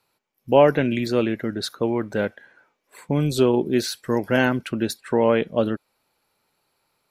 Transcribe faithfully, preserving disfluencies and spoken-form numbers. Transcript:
Bart and Lisa later discover that Funzo is programmed to destroy other